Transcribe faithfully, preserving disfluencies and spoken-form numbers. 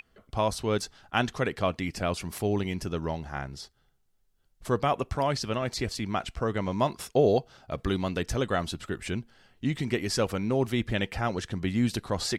passwords and credit card details from falling into the wrong hands. For about the price of an I T F C Match Programme a month or a Blue Monday Telegram subscription, you can get yourself a NordVPN account which can be used across